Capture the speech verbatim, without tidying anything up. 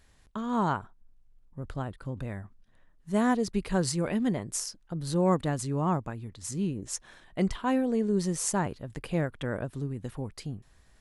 "Ah," replied Colbert, "that is because your Eminence, absorbed as you are by your disease, entirely loses sight of the character of Louis the Fourteenth.